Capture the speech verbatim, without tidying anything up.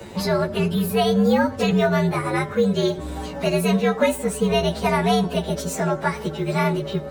Del disegno del mio mandala, quindi per esempio questo si vede chiaramente che ci sono parti più grandi, più